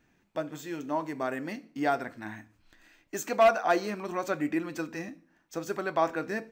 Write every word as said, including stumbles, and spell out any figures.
पंचकोशीय योजनाओं के बारे में याद रखना है। इसके बाद आइए हम लोग थोड़ा सा डिटेल में चलते हैं। सबसे पहले बात करते हैं